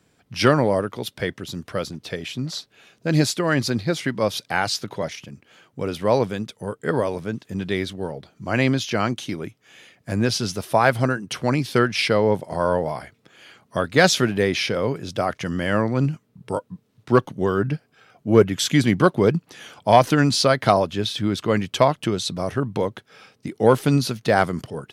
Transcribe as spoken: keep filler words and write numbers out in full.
journal articles, papers, and presentations. Then historians and history buffs ask the question, what is relevant or irrelevant in today's world? My name is John Keeley, and this is the five hundred twenty-third show of R O I. Our guest for today's show is Doctor Marilyn Br- Brookwood, Wood, excuse me, Brookwood, author and psychologist, who is going to talk to us about her book, The Orphans of Davenport,